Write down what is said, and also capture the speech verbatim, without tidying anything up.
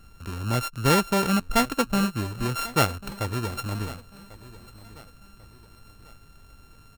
They must therefore, in a practical point of view, be ascribed to every rational being.